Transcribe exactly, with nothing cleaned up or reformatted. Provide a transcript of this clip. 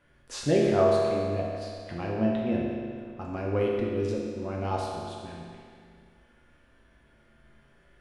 The snake house came next, and I went in on my way to visit the rhinoceros family.